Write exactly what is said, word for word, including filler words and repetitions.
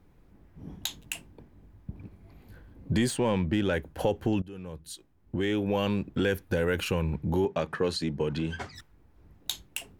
Dis one be like purple donut wey one left direction go across e body.